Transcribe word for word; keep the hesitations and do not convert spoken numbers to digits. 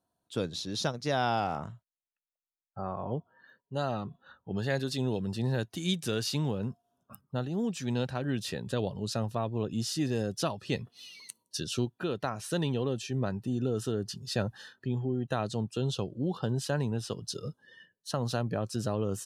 准时上架。好，那我们现在就进入我们今天的第一则新闻。那林务局呢，它日前在网络上发布了一系列的照片，指出各大森林游乐区满地垃圾的景象，并呼吁大众遵守无痕山林的守则，上山不要制造垃圾，